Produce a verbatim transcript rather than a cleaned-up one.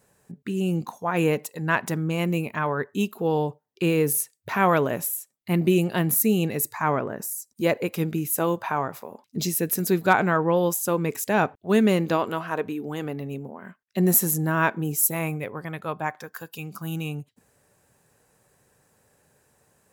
being quiet and not demanding our equal is powerless, and being unseen is powerless, yet it can be so powerful. And she said, since we've gotten our roles so mixed up, women don't know how to be women anymore. And this is not me saying that we're going to go back to cooking, cleaning.